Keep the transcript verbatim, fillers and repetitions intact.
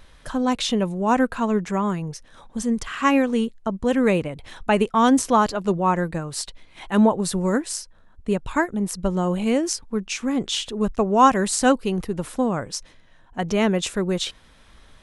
collection of watercolor drawings was entirely obliterated by the onslaught of the water ghost, and what was worse, the apartments below his were drenched with the water soaking through the floors, a damage for which